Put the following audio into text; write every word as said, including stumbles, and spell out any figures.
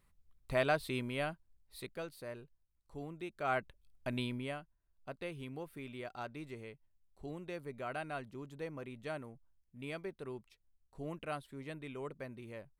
Thalassaemia, sickle cell, ਖੂਨ ਦੀ ਘਾਟ anaemia ਅਤੇ ਹੀਮੋਫੀਲੀਆ ਆਦਿ ਜਿਹੇ ਖੂਨ ਦੇ ਵਿਗਾੜਾਂ ਨਾਲ ਜੂਝਦੇ ਮਰੀਜ਼ਾਂ ਨੂੰ ਨਿਯਮਿਤ ਰੂਪ 'ਚ ਖੂਨ ਟ੍ਰਾਂਸਫਿਊਜ਼ਨ ਦੀ ਲੋੜ ਪੈਂਦੀ ਹੈ।